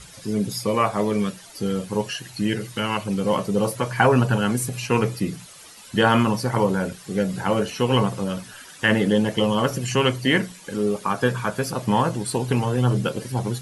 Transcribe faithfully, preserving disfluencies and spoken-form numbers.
التزم بالصلاة، حاول ما تخرجش كتير، فاهم، عشان ده وقت دراستك. حاول ما تنغمسش في الشغل كتير، دي أهم نصيحة بقولها لك بجد. حاول الشغل ما ت- يعني لأنك لو انغمست في الشغل كتير ال- هت- هتسقط مواد، وسقوط المواد هنا بت- بتدفع فلوس